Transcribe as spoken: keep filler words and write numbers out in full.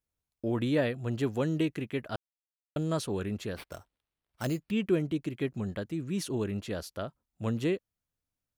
ओडिआय म्हणजे one day cricket आसता ती पन्नास ओव्हरींची आसता. आनी टी ट्वेंटी क्रिकेट म्हणटा ती वीस ओव्हरींची आसता, म्हणजे